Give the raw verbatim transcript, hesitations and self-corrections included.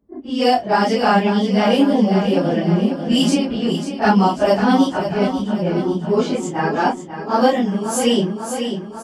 ರಾಜಕಾರಣಿ ನರೇಂದ್ರ ಮೋದಿ ಅವರನ್ನು ಬಿಜೆಪಿಯು ತಮ್ಮ ಪ್ರಧಾನಿ ಅಭ್ಯರ್ಥಿಯಾಗಿ ಘೋಷಿಸಿದಾಗ ಅವರನ್ನು ಸೇಮ್ ಸೇಮ್